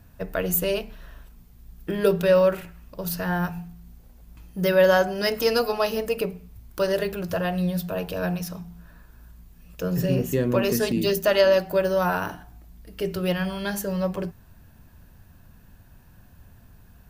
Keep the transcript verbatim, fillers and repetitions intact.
Me parece lo peor. O sea, de verdad, no entiendo cómo hay gente que puede reclutar a niños para que hagan eso. Entonces, por eso sí. Yo estaría de acuerdo a que tuvieran una segunda oportunidad.